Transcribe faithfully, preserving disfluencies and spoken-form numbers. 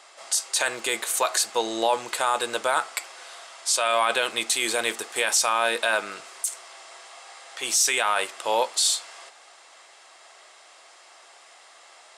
ten gig flexible LOM card in the back, so I don't need to use any of the P S I, um, P C I ports.